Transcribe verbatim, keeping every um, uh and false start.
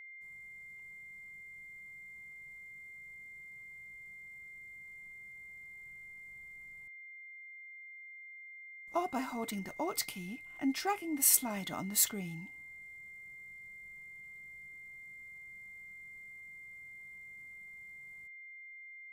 or by holding the Alt key and dragging the slider on the screen.